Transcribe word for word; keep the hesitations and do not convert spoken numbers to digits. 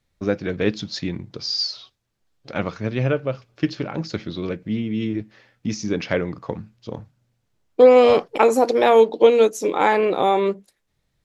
Seite der Welt zu ziehen. Das einfach, die hat einfach viel zu viel Angst dafür. So, like, wie, wie, wie ist diese Entscheidung gekommen? So. Mm, Also es hatte mehrere Gründe. Zum einen, ähm,